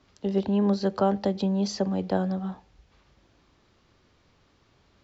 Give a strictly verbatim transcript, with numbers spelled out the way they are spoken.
верни музыканта дениса майданова